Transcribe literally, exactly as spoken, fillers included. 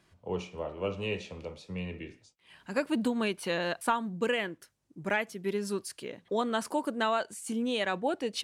Очень важно, важнее, чем там семейный бизнес. А как вы думаете, сам бренд «Братья Березуцкие», он насколько для вас сильнее работает,